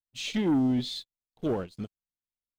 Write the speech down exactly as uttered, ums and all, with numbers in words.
choose chords. And the